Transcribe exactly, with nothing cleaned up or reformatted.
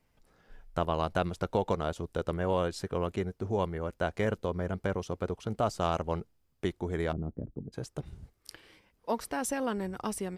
tavallaan tämmöistä kokonaisuutta, jota me ollaan kiinnitetty huomioon, että tämä kertoo meidän perusopetuksen tasa-arvon pikkuhiljaa nakertumisesta. Onko tämä sellainen asia,